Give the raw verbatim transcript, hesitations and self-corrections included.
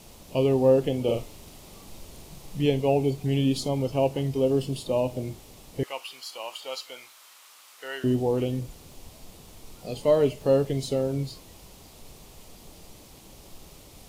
other work and to be involved with the community some with helping deliver some stuff and pick up some stuff. So that's been very rewarding. As far as prayer concerns,